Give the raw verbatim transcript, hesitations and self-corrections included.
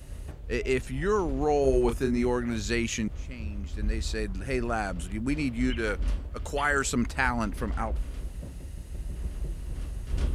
If your role within the organization changed and they said, hey, Labs, we need you to acquire some talent from out